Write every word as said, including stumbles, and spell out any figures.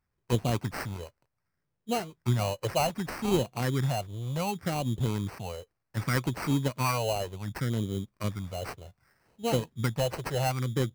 if I could see it. Yeah, you know, if I could see it, I would have no problem paying for it. If I could see the R O I, the return of, of investment. Yeah. So, but that's if you're having a big